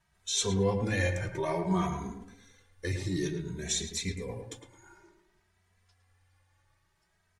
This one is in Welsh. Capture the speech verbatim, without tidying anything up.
Sylwodd neb heblaw mam ei hun nes i ti ddod.